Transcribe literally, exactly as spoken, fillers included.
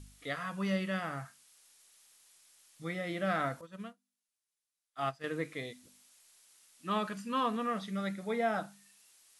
que, ah, voy a ir a, voy a ir a, ¿cómo se llama? A hacer de que, no, que, no, no, no, sino de que voy a,